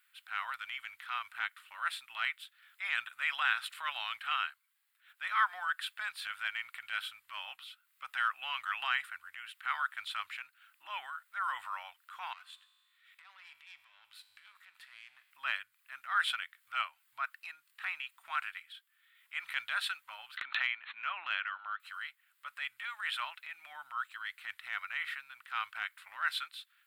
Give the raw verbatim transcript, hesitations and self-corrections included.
power than even compact fluorescent lights, and they last for a long time. They are more expensive than incandescent bulbs, but their longer life and reduced power consumption lower their overall cost. L E D bulbs do contain lead and arsenic, though, but in tiny quantities. Incandescent bulbs contain no lead or mercury, but they do result in more mercury contamination than compact fluorescents,